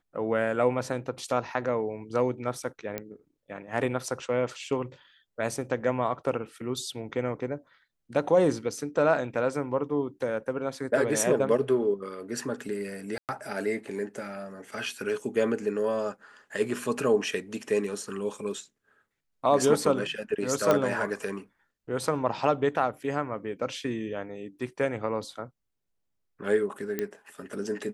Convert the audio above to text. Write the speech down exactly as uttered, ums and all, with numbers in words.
ولو مثلا انت بتشتغل حاجة ومزود نفسك، يعني يعني هاري نفسك شوية في الشغل بحيث انت تجمع اكتر فلوس ممكنة وكده، ده كويس. بس انت لا، انت لازم برضو تعتبر نفسك انت لا، بني جسمك ادم. برضو جسمك ليه ليه حق عليك ان انت ما ينفعش ترهقه جامد، لان هو هيجي في فترة ومش هيديك تاني اصلا، اللي هو خلاص اه جسمك ما بيوصل بقاش قادر بيوصل يستوعب اي حاجة لم... تاني. بيوصل لمرحلة بيتعب فيها ما بيقدرش يعني يديك تاني خلاص، فاهم؟ ايوه كده كده، فانت لازم